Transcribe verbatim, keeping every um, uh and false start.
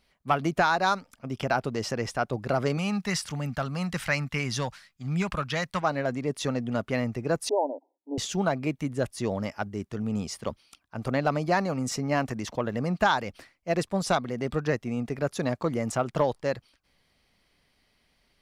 Valditara ha dichiarato di essere stato gravemente e strumentalmente frainteso. Il mio progetto va nella direzione di una piena integrazione, nessuna ghettizzazione, ha detto il ministro. Antonella Meiani è un'insegnante di scuola elementare, è responsabile dei progetti di integrazione e accoglienza al Trotter.